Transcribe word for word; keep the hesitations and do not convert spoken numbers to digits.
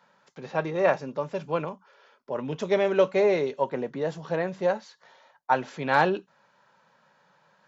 expresar ideas. Entonces, bueno, por mucho que me bloquee o que le pida sugerencias, al final